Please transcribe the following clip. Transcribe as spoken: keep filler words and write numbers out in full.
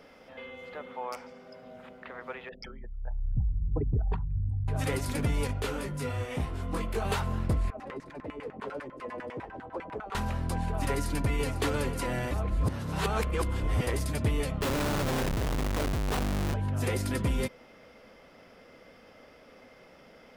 Step four. Everybody just do your thing. Wake up. Today's gonna be a good day. Wake up. Today's gonna be a good day. Wake up. Today's gonna be a good day. Hug you. Today's gonna be a good. Today's gonna be a